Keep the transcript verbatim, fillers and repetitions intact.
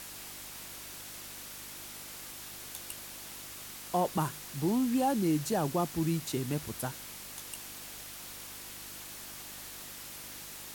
Ọkpa bụ nri a na-eji agwa pụrụ iche emepụta.